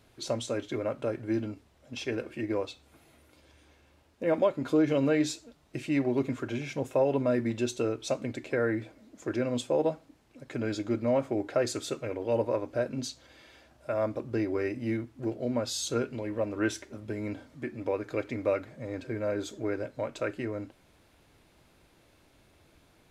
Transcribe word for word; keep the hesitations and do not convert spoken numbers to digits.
at some stage do an update vid and, and share that with you guys. Anyway, my conclusion on these, if you were looking for a traditional folder, maybe just a, something to carry for a gentleman's folder, a canoe's a good knife, or a case of certainly a lot of other patterns. Um, but beware, you will almost certainly run the risk of being bitten by the collecting bug, and who knows where that might take you. And